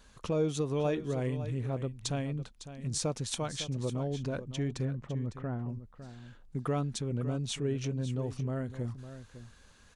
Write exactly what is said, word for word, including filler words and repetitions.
close of the late reign he had obtained, in satisfaction of an old debt due to him from the Crown, the grant of an immense region in North America.